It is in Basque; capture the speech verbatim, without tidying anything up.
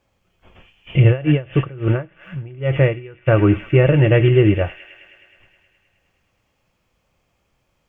Edari azukredunak milaka heriotza goiztiarren eragile dira.